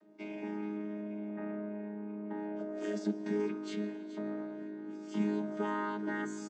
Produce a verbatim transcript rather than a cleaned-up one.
There's a picture with you by my side.